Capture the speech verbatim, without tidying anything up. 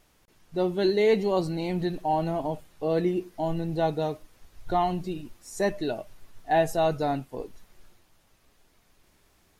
The village was named in honor of early Onondaga County settler Asa Danforth.